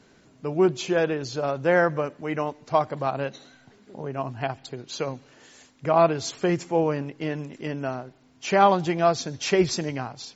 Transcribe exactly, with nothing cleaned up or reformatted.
The woodshed is uh, there, but we don't talk about it. We don't have to. So God is faithful in in in uh, challenging us and chastening us.